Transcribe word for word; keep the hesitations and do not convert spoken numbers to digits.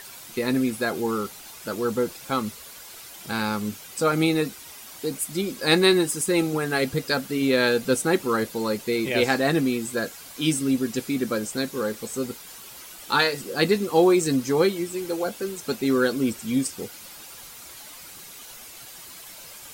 the enemies that were that were about to come. Um, so I mean, it it's deep, and then it's the same when I picked up the uh, the sniper rifle. Like they, yes. they had enemies that easily were defeated by the sniper rifle. So the, I I didn't always enjoy using the weapons, but they were at least useful.